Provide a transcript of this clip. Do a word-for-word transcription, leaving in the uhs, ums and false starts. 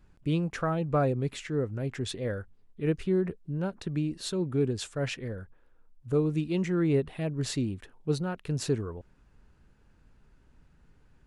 Being tried by a mixture of nitrous air, it appeared not to be so good as fresh air, though the injury it had received was not considerable.